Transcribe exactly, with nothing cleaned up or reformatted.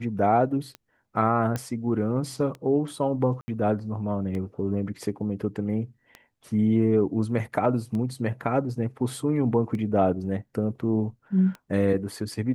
de dados a segurança ou só um banco de dados normal, né? Eu eu lembro que você comentou também que os mercados, muitos mercados, né, possuem um banco de dados, né? Tanto Hum. é, do seu servidor